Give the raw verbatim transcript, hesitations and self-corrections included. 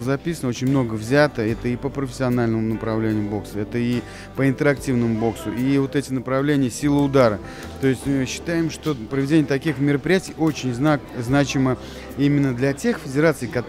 Записано очень много взято, это и по профессиональному направлению бокса, это и по интерактивному боксу, и вот эти направления сила удара. То есть считаем, что проведение таких мероприятий очень знак, значимо именно для тех федераций, которые